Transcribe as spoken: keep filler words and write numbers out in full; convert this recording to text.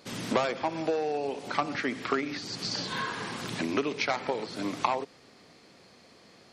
by humble country priests in little chapels in out